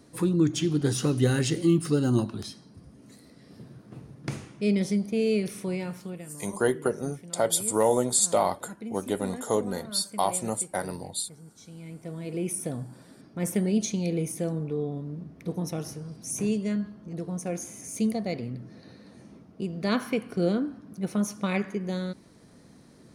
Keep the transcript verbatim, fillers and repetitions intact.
foi o motivo da sua viagem em Florianópolis? In Great Britain, types of rolling stock were given code names, often of animals. Então a eleição, mas também tinha a eleição do, do consórcio SIGA e do consórcio Sim Catarina. E da FECAM, eu faço parte da